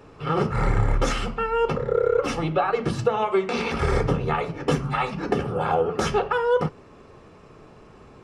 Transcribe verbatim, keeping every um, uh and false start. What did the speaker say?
Everybody starving.